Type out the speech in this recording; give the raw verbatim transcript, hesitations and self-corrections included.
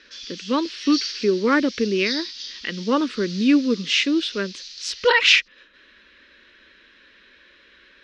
that one foot flew right up in the air and one of her new wooden shoes went splash!